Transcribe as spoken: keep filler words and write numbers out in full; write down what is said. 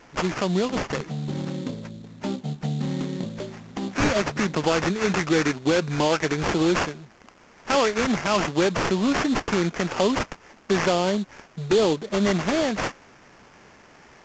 become real estate. E X P provides an integrated web marketing solution. Our in-house web solutions team can host, design, build, and enhance